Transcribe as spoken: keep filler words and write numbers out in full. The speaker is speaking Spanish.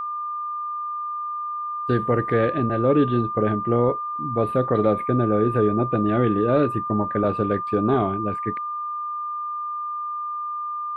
Sí, porque en el Origins, por ejemplo, vos te acordás que en el Odyssey uno tenía habilidades y como que las seleccionaba, las que